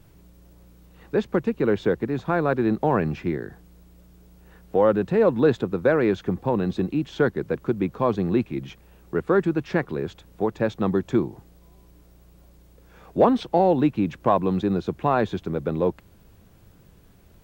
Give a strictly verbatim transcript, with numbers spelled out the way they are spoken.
This particular circuit is highlighted in orange here. For a detailed list of the various components in each circuit that could be causing leakage, refer to the checklist for test number two. Once all leakage problems in the supply system have been located,